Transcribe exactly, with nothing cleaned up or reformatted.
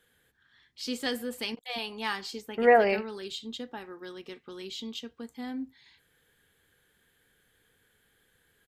She says the same thing. Yeah, she's like, it's really? like a relationship. I have a really good relationship with him.